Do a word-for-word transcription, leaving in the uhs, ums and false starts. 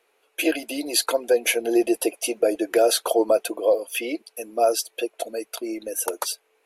Pyridine is conventionally detected by the gas chromatography and mass spectrometry methods.